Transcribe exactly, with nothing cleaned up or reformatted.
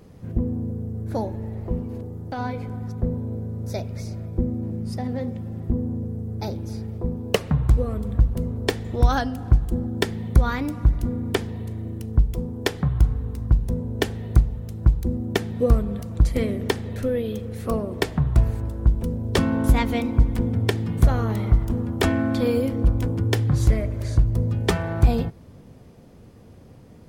four, five, six, seven, eight. One. One. One. One, two, three, four. Seven. Five. Two. Six. Eight.